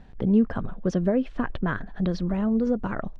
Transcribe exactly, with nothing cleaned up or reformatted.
The newcomer was a very fat man and as round as a barrel.